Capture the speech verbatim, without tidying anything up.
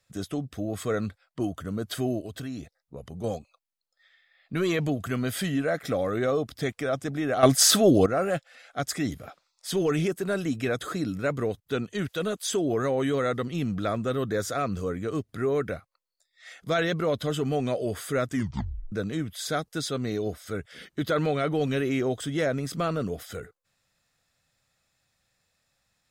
Det stod på förrän bok nummer två och tre var på gång. Nu är bok nummer fyra klar och jag upptäcker att det blir allt svårare att skriva. Svårigheterna ligger att skildra brotten utan att såra och göra de inblandade och dess anhöriga upprörda. Varje brott har så många offer att det inte är den utsatte som är offer, utan många gånger är också gärningsmannen offer.